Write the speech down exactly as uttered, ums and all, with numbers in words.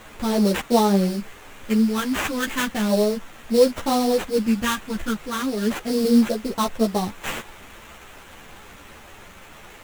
Time was flying. In one short half hour, Lord Charles would be back with her flowers and news of the opera box.